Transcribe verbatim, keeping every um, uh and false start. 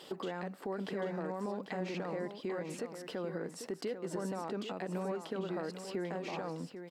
ground at four comparing normal and impaired hearing six kilohertz. The dip is a symptom of four kilohertz hearing as shown.